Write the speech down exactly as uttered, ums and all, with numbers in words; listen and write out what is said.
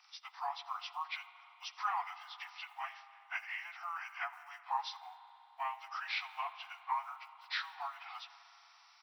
The prosperous merchant was proud of his gifted wife and aided her in every way possible, while Lucretia loved and honored the true-hearted husband.